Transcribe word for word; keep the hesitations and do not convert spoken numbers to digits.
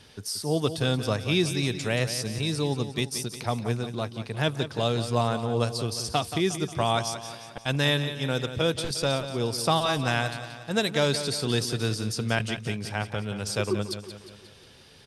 It's all the terms like, here's the address and here's all the bits that come with it. Like you can have the clothesline, all that sort of stuff. Here's the price. And then, you know, the purchaser will sign that, and then it goes to solicitors and some magic things happen and a settlement.